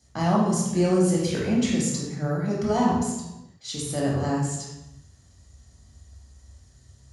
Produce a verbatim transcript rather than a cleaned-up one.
"I almost feel as if your interest in her had lapsed," she said at last.